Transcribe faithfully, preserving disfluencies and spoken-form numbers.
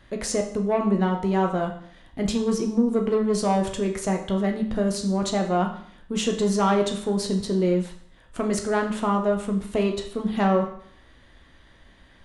accept the one without the other, and he was immovably resolved to exact of any person whatever who should desire to force him to live, from his grandfather, from fate, from hell,